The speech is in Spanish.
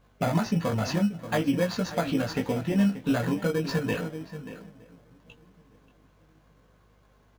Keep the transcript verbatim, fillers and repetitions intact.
Para más información, hay diversas páginas que contienen la ruta del sendero.